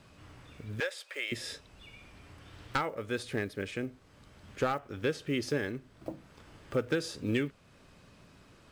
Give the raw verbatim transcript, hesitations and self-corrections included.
this piece out of this transmission, drop this piece in, put this new